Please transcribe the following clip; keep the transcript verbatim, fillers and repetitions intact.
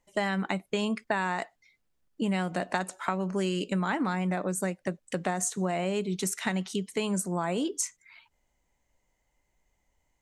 them. I think that, you know, that that's probably, in my mind, that was like the, the best way to just kind of keep things light.